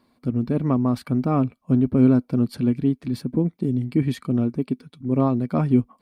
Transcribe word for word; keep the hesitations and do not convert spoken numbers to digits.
Ermamaa skandaal on juba ületanud selle kriitilise punkti ning ühiskonnale tekitatud moraalne kahju